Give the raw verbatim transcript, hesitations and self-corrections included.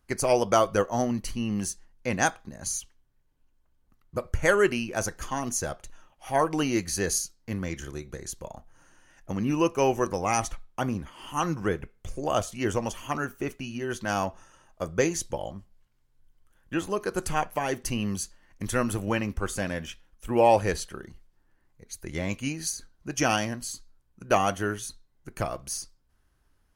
it's all about their own team's ineptness. But parity as a concept hardly exists in Major League Baseball. And when you look over the last, I mean, one hundred plus years, almost one hundred fifty years now of baseball, just look at the top five teams in terms of winning percentage through all history. It's the Yankees, the Giants, the Dodgers, the Cubs.